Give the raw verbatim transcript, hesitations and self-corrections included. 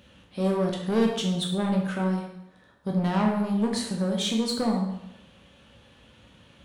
Hale had heard June's warning cry, but now when he looked for her she was gone.